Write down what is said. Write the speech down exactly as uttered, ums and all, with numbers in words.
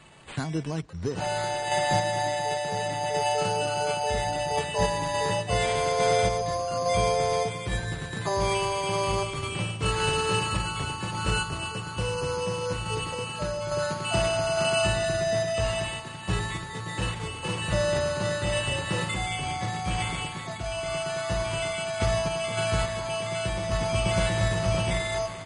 sounded like this.